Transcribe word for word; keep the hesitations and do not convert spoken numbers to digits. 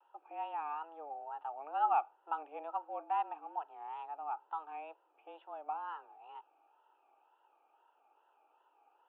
พยายามอยู่แต่ผมก็ต้องแบบบางทีนึกก็พูดได้ไม่ทั้งหมดไงก็ต้องแบบต้องให้พี่ช่วยบ้างอย่างเงี้ย